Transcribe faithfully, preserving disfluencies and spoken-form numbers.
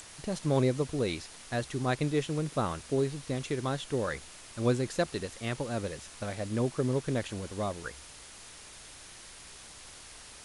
Testimony of the police as to my condition when found fully substantiated my story and was accepted as ample evidence that I had no criminal connection with the robbery.